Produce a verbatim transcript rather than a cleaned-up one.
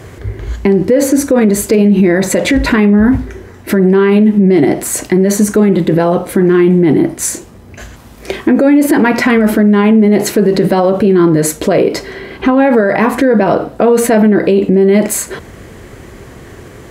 And this is going to stay in here. Set your timer for nine minutes. And this is going to develop for nine minutes. I'm going to set my timer for nine minutes for the developing on this plate. However, after about oh, seven or eight minutes,